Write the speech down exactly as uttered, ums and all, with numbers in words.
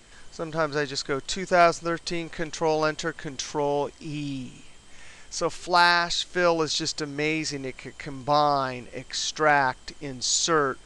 Sometimes I just go two thousand thirteen, Control Enter, Control E. So Flash Fill is just amazing. It can combine, extract, insert,